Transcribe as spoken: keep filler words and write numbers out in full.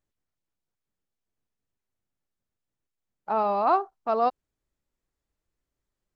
اه خلاص.